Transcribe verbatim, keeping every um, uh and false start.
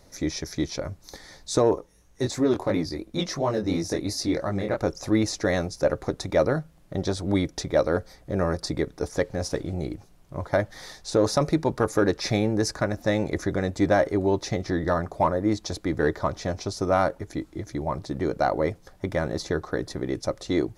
fuchsia, fuchsia. So it's really quite easy. Each one of these that you see are made up of three strands that are put together and just weaved together in order to give it the thickness that you need. Okay, so some people prefer to chain this kind of thing. If you're gonna do that, it will change your yarn quantities. Just be very conscientious of that if you if you want to do it that way. Again, it's your creativity, it's up to you.